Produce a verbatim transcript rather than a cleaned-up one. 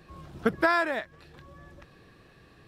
Pathetic!